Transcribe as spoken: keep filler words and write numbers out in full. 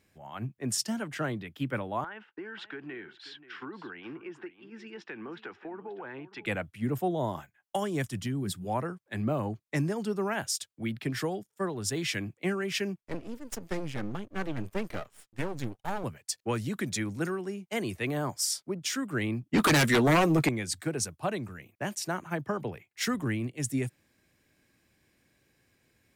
on. Instead of trying to keep it alive, there's good news. TruGreen is the easiest and most affordable way to get a beautiful lawn. All you have to do is water and mow, and they'll do the rest. Weed control, fertilization, aeration, and even some things you might not even think of. They'll do all of it, while you can do literally anything else. With TruGreen, you can have your lawn looking as good as a putting green. That's not hyperbole. TruGreen is the